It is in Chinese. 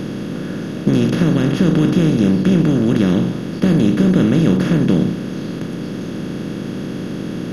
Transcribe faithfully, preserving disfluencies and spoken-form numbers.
你看完这部电影并不无聊，但你根本没有看懂。